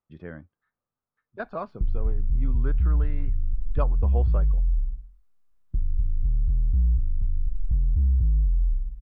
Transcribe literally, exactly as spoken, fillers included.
vegetarian. That's awesome. So you literally dealt with the whole cycle.